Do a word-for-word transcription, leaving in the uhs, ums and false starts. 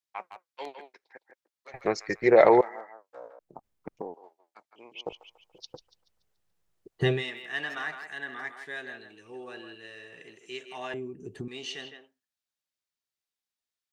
ناس كتيرة أوي. تمام، انا معاك انا معاك فعلا اللي هو الاي اي والاوتوميشن